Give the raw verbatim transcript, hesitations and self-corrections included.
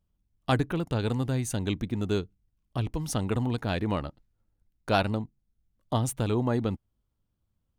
അടുക്കള തകർന്നതായി സങ്കൽപ്പിക്കുന്നത് അൽപ്പം സങ്കടമുള്ള കാര്യമാണ്, കാരണം ആ സ്ഥലവുമായി ബന്ധ